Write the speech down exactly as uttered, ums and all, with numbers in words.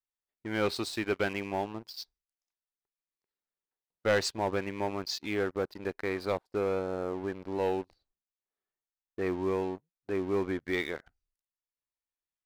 You may also see the bending moments. Very small bending moments here, but in the case of the wind load, they will they will be bigger.